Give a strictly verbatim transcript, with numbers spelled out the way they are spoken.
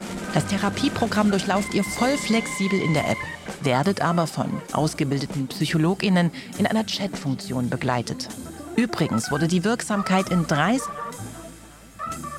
Das Therapieprogramm durchlauft ihr voll flexibel in der App, werdet aber von ausgebildeten PsychologInnen in einer Chatfunktion begleitet. Übrigens wurde die Wirksamkeit in dreißig